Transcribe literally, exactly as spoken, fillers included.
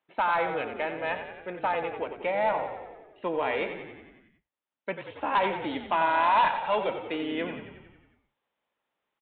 ทรายเหมือนกันไหมเป็นทรายในขวดแก้วสวยเป็นทรายสีฟ้าเข้ากับธีม